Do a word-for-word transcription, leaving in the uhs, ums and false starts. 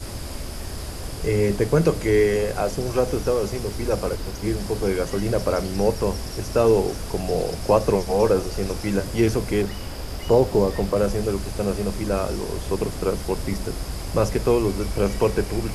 Eh, te cuento que hace un rato estaba haciendo fila para conseguir un poco de gasolina para mi moto. He estado como cuatro horas haciendo fila y eso que es poco a comparación de lo que están haciendo fila los otros transportistas, más que todo los del transporte público.